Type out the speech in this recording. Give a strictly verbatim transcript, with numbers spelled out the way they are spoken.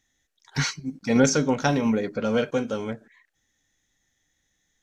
Que no estoy con Hani, hombre, pero a ver, cuéntame.